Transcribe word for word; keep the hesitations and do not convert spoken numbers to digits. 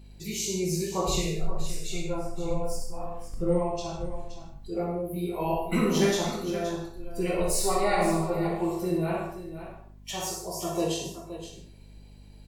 Rzeczywiście niezwykła księga, właśnie księga proroctwa, prorocza, która mówi o rzeczach, które, które odsłaniają nam pewną kurtynę czasów ostatecznych.